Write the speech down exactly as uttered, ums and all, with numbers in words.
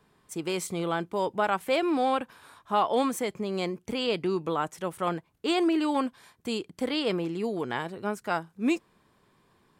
I Västnyland på bara fem år har omsättningen tredubblats då från en miljon till tre miljoner. Ganska mycket.